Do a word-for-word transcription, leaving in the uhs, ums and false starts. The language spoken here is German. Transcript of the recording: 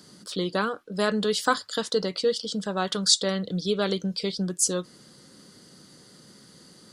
Pfleger werden durch Fachkräfte der kirchlichen Verwaltungsstellen im jeweiligen Kirchenbezirk